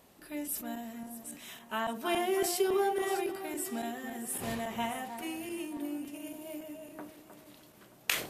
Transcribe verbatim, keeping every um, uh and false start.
Christmas. I wish you a Merry Christmas and a Happy